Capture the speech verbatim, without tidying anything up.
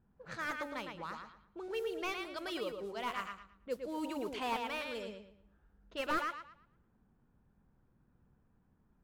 คาตรงไหนวะมึงไม่มีแม่มึงก็มาอยู่กับกูก็ได้อะเดี๋ยวกูอยู่แทนแม่งเลยโอเคปะ